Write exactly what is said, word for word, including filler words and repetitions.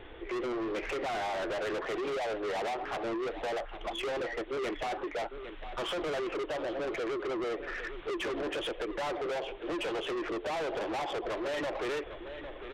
tiene un esquema de relojería donde avanza muy bien todas las formaciones, es muy empática. Nosotros la disfrutamos mucho, yo creo que he hecho muchos espectáculos, muchos los he disfrutado, otros más, otros menos, pero